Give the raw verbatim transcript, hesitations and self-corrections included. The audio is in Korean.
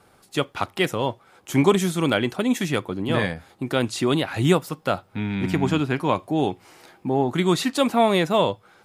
지역 밖에서 중거리 슛으로 날린 터닝 슛이었거든요. 네. 그러니까 지원이 아예 없었다. 음. 이렇게 보셔도 될 것 같고 뭐 그리고 실점 상황에서